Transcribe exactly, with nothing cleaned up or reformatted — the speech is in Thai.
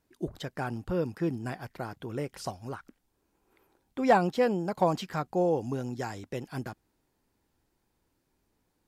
อุกชะกันเพิ่มขึ้นในอัตราตัวเลขสองหลักตัวอย่างเช่นนครชิคาโกเมืองใหญ่เป็นอันดับ